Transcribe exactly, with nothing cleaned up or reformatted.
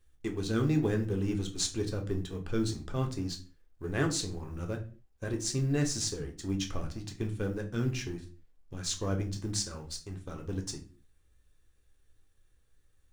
It was only when believers were split up into opposing parties, renouncing one another, that it seemed necessary to each party to confirm their own truth by ascribing to themselves infallibility.